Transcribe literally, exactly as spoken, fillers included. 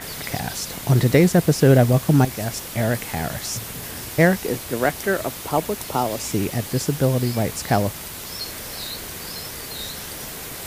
Cast. On today's episode, I welcome my guest, Eric Harris. Eric is Director of Public Policy at Disability Rights California.